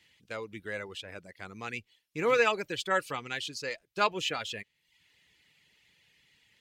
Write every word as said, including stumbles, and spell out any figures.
That would be great. I wish I had that kind of money. You know where they all get their start from? And I should say, Double Shawshank.